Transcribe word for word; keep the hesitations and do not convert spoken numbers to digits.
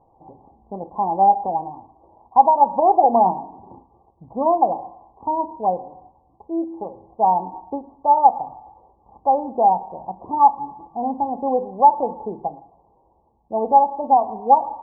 Spend a ton of that going on. How about a verbal mind? Journalists, translators, teachers, um, speech therapists, stage actor, accountants, anything to do with record keeping. You know, we've got to figure out what